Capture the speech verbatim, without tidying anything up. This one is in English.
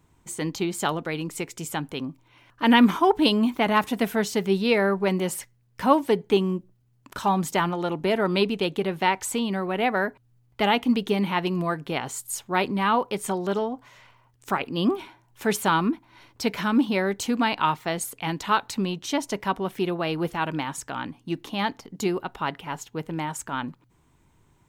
into celebrating sixty-something. And I'm hoping that after the first of the year, when this COVID thing calms down a little bit, or maybe they get a vaccine or whatever, that I can begin having more guests. Right now, it's a little frightening for some to come here to my office and talk to me just a couple of feet away without a mask on. You can't do a podcast with a mask on.